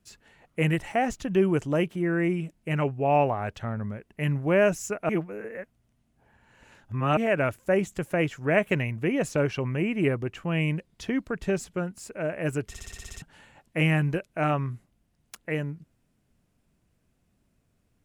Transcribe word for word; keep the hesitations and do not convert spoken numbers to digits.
and it has to do with Lake Erie and a walleye tournament. And Wes, uh, we had a face-to-face reckoning via social media between two participants uh, as a t- and um and